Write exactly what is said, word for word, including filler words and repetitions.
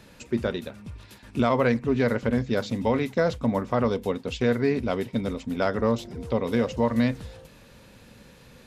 hospitalidad. La obra incluye referencias simbólicas como el Faro de Puerto Sherry, la Virgen de los Milagros, el Toro de Osborne,